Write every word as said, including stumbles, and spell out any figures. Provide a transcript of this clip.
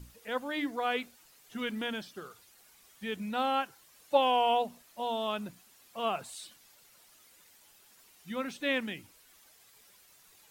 every right to administer, did not fall on us. Do you understand me?